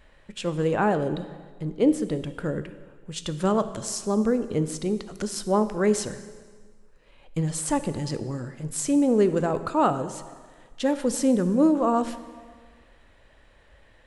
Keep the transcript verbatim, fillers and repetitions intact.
Over the island, an incident occurred which developed the slumbering instinct of the swamp racer. In a second, as it were, and seemingly without cause, Jeff was seen to move off